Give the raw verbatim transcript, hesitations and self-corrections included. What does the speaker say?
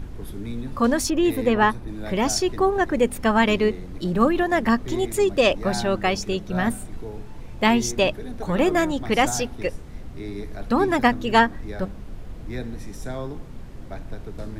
このシリーズではクラシック音楽で使われるいろいろな楽器についてご紹介していきます。題してこれ何クラシック。どんな楽器がど